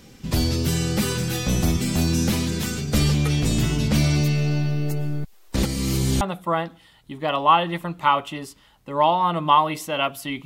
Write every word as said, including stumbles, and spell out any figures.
On the front, you've got a lot of different pouches. They're all on a MOLLE setup, so you can